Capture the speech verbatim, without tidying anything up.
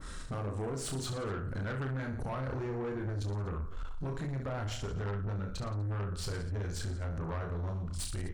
Not a voice was heard, and every man quietly awaited his order, looking abashed that there had been a tongue heard save his who had the right alone to speak.